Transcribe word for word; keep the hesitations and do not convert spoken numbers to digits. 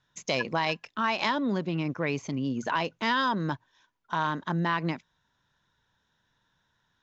state. Like, I am living in grace and ease. I am um, a magnet